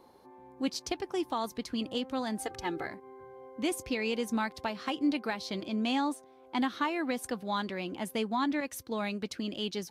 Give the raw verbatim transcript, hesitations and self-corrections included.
which typically falls between April and September. This period is marked by heightened aggression in males and a higher risk of wandering as they wander exploring between ages